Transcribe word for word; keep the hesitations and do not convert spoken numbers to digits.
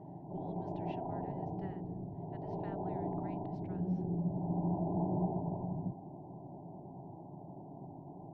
Old Mister Shimarda is dead, and his family are in great distress.